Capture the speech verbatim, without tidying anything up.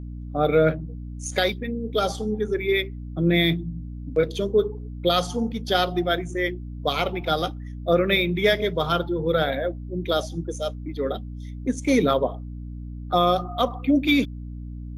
और Skype in classroom के जरिए हमने बच्चों को क्लासरूम की चार दीवारी से बाहर निकाला और उन्हें इंडिया के बाहर जो हो रहा है उन क्लासरूम के साथ भी जोड़ा। इसके अलावा अब क्योंकि